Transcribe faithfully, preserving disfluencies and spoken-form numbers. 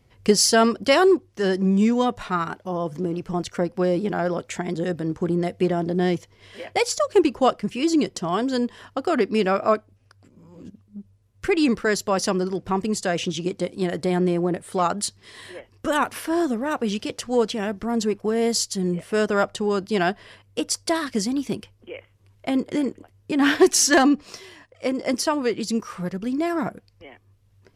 Because um, down the newer part of Moonee Ponds Creek where, you know, like Transurban put in that bit underneath, yeah. that still can be quite confusing at times. And I've got to admit, I, I'm pretty impressed by some of the little pumping stations you get to, you know, down there when it floods. Yeah. But further up, as you get towards, you know, Brunswick West and yeah. further up towards, you know, it's dark as anything. Yes. And then, you know, it's um, and, and some of it is incredibly narrow. Yeah.